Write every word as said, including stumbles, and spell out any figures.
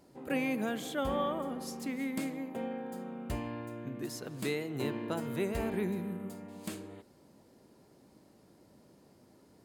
Пригожості, ты себе не поверил.